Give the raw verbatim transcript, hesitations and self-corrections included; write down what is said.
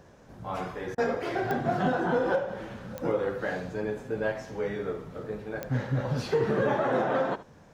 on Facebook for their friends, and it's the next wave of, of internet technology.